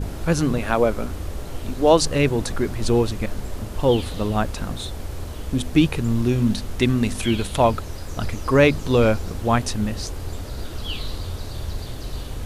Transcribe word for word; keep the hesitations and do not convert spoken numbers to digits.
Presently, however, he was able to grip his oars again and pull for the lighthouse, whose beacon loomed dimly through the fog like a great blur of whiter mist.